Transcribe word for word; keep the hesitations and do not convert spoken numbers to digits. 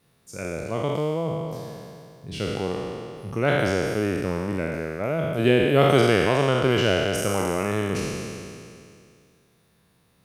és akkor, akkor legközelebb felírtam, hogy mi legyen vele. Ugye, ja, közben én hazamentem, és elkezdtem agyalni, hogy